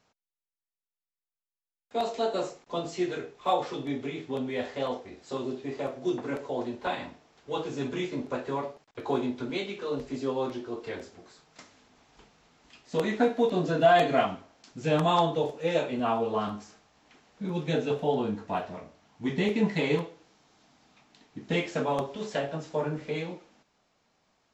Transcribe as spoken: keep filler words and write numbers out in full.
First, let us consider how should we breathe when we are healthy, so that we have good breath holding time. What is a breathing pattern according to medical and physiological textbooks? So if I put on the diagram the amount of air in our lungs, we would get the following pattern. We take inhale. It takes about two seconds for inhale.